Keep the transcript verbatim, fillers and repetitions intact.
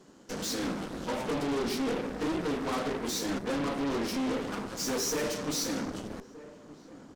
por cento. Oftalmologia, trinta e quatro por cento. Dermatologia, dezessete por cento.